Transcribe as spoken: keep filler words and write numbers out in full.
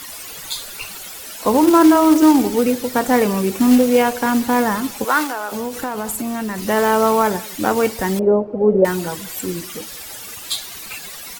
Obummonde obuzungu buli ku katale mu bitundu bya Kampala kubanga abavubuka abasinga naddala abawala babwettanira okubulya nga busiike.